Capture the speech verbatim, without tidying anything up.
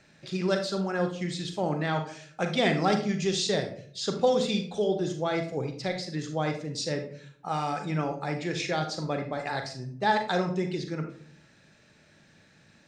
He let someone else use his phone. Now, again, like you just said, suppose he called his wife or he texted his wife and said, uh, you know, I just shot somebody by accident. That I don't think is going to